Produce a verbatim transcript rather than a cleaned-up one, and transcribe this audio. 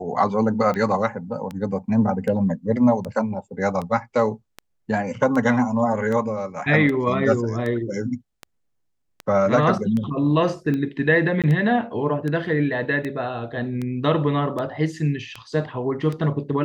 وعاوز اقول لك بقى رياضه واحد بقى ورياضه اتنين بعد كده لما كبرنا ودخلنا في الرياضه البحته و... يعني خدنا جميع انواع الرياضه اللي احيانا في ايوه هندسه ايوه يعني ايوه. فاهمني. فلا انا كانت اصلا جميله. خلصت الابتدائي ده من هنا ورحت داخل الاعدادي بقى، كان ضرب نار بقى، تحس ان الشخصيه اتحولت. شفت انا كنت بقول